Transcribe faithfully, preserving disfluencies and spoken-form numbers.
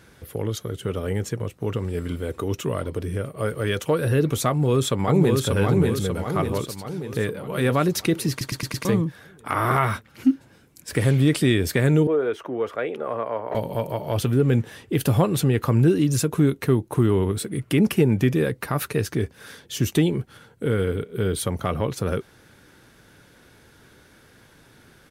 forlagsredaktør, der ringede til mig og spurgte, om jeg ville være ghostwriter på det her. Og, og jeg tror, jeg havde det på samme måde, som mange mennesker havde det med Carl Holst. Og jeg var lidt skeptisk. Mm. Ah, skal han virkelig, skal han nu skue os ren og, og, og, og, og så videre. Men efterhånden, som jeg kom ned i det, så kunne jeg, kunne, kunne jo genkende det der kafkaske system, øh, øh, som Carl Holst havde.